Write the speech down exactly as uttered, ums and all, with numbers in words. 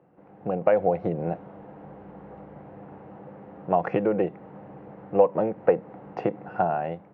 เหมือนไปหัวหินน่ะหมอคิดดูดิรถมันติดชิบหาย